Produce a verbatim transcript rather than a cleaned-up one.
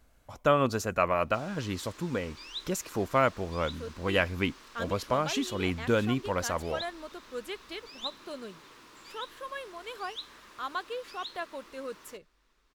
l'importance de cet avantage et surtout, ben, qu'est-ce qu'il faut faire pour, euh, pour y arriver? On va se pencher sur les données pour le savoir.